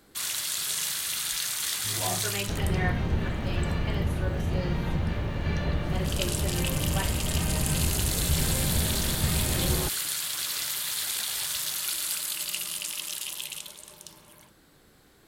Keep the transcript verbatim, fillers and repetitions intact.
Information in there, things, tenant services, medications, like.